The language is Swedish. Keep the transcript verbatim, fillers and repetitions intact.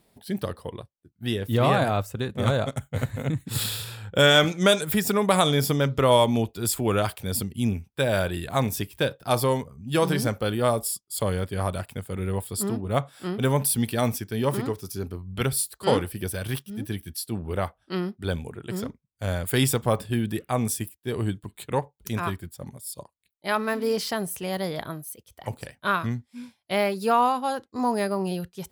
också inte har kollat. Vi är fler. Ja, ja absolut. Ja, ja. Men finns det någon behandling som är bra mot svårare akne som inte är i ansiktet? Alltså jag till mm. exempel, jag sa ju att jag hade akne för och det var ofta mm. stora. Mm. Men det var inte så mycket i ansiktet. Jag fick mm. ofta till exempel på bröstkorg mm. fick jag säga riktigt, mm. riktigt stora mm. blämmor liksom. Mm. För jag gissar på att hud i ansikte och hud på kropp är inte ja. riktigt samma sak. Ja, men vi är känsligare i ansiktet. Okej. Okay. Ja. Mm. Jag har många gånger gjort jätte